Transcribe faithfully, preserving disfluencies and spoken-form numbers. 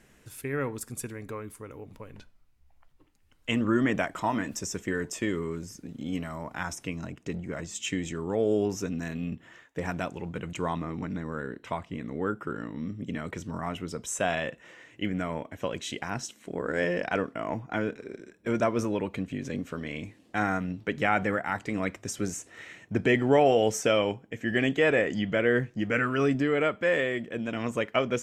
Saphira was considering going for it at one point. And Rue made that comment to Saphira too. It was, you know, asking like, did you guys choose your roles? And then they had that little bit of drama when they were talking in the workroom, you know, because Mirage was upset, even though I felt like she asked for it. I don't know. I, it, that was a little confusing for me. Um, but yeah, they were acting like this was the big role. So if you're going to get it, you better, you better really do it up big. And then I was like, oh, this